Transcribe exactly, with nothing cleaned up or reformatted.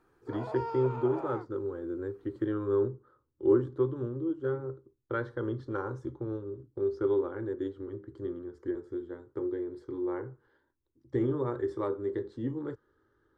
Triste é que tem os dois lados da moeda, né? Porque, querendo ou não, hoje todo mundo já praticamente nasce com, com um celular, né? Desde muito pequenininho as crianças já estão ganhando celular. Tem o la- esse lado negativo, mas